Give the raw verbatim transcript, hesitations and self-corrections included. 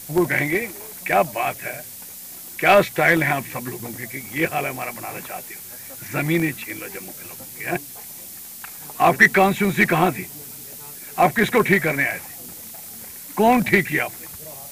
वो कहेंगे क्या बात है, क्या स्टाइल है आप सब लोगों के कि ये हाल हमारा बनाना चाहते हो, जमीनें छीन लो जम्मू के लोगों की। है आपकी कॉन्स्टिट्यूंसी कहाँ थी, आप किसको ठीक करने आए थे, कौन ठीक किया आपने?